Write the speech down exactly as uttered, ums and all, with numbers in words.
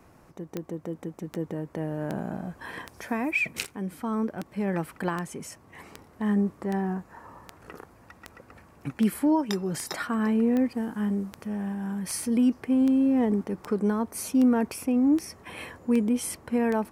the, the, the, the, the, the, the, the trash and found a pair of glasses. And uh, before he was tired and uh, sleepy and could not see much things. With this pair of